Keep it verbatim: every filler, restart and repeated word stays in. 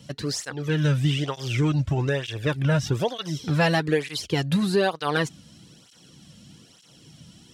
À tous. Nouvelle vigilance jaune pour neige et verglas vendredi. Valable jusqu'à douze heures dans la